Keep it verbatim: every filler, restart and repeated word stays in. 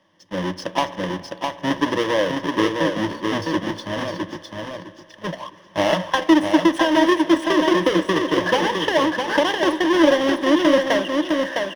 становится становится не подрывает институционализм. Хорошо, хорошо, ничего не скажешь, ничего не скажешь.